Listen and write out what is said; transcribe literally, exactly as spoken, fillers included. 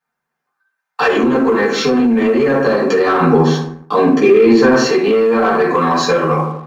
Hay una conexión inmediata entre ambos, aunque ella se niega a reconocerlo.